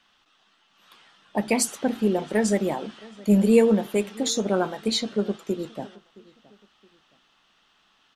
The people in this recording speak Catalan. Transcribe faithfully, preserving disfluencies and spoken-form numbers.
Aquest perfil empresarial tindria un efecte sobre la mateixa productivitat.